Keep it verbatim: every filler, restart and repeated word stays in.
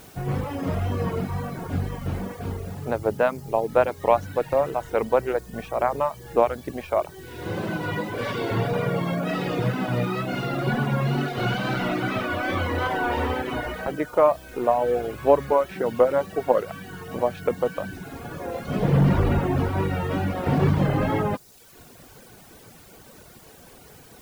Ne vedem la o bere proaspătă la sărbările Timișoreana, doar în Timișoara. Adică la o vorbă și o bere cu Horea. Vă aștept pe toți.